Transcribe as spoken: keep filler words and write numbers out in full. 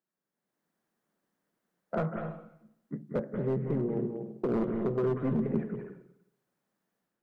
Ah, bah, j'ai essayé au, au, au volet plus,